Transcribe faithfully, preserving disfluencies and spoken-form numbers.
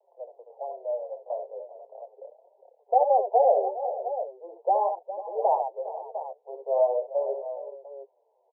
twenty million of players on the market. Some of those, you've got the option, which are